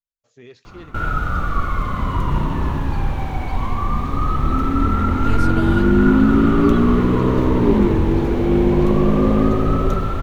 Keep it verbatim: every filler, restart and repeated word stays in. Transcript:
Pazzeschi. Io sono